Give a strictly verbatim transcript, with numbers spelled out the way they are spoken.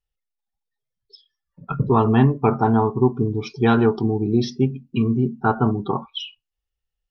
Actualment pertany al grup industrial i automobilístic indi Tata Motors.